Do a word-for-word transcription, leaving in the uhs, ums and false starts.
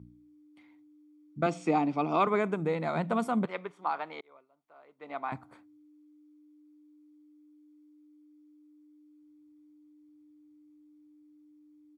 بس يعني فالحوار بجد مضايقني أوي. أنت مثلًا بتحب تسمع أغاني إيه والّا أنت إيه الدنيا معاك؟